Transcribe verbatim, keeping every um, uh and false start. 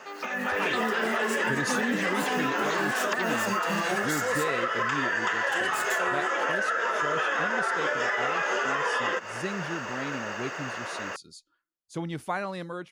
But as soon as you reach for the item spoon, your day immediately gets better. That crisp, fresh, unmistakable Irish steam scent zings your brain and awakens your senses. So when you finally emerge